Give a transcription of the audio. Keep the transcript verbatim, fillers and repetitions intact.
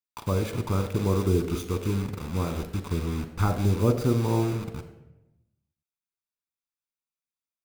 خواهش میکنم که ما رو به دوستاتون معرفی کنید. تبلیغات ما